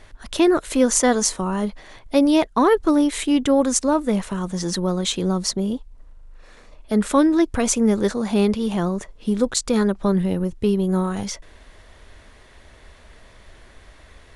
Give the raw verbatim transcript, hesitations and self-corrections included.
I cannot feel satisfied, and yet I believe few daughters love their fathers as well as she loves me." And fondly pressing the little hand he held, he looked down upon her with beaming eyes.